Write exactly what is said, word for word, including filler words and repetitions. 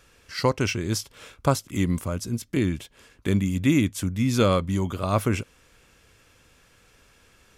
schottische ist, passt ebenfalls ins Bild. Denn die Idee zu dieser biografisch